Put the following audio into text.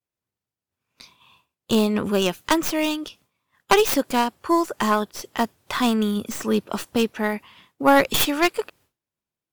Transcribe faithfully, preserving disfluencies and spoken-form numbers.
In way of answering, Arisuka pulled out a tiny slip of paper where she recognized